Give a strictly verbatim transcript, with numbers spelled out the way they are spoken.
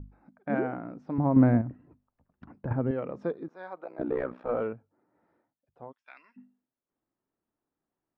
Mm. Eh, som har med det här att göra. Så, så jag hade en elev för ett tag sedan.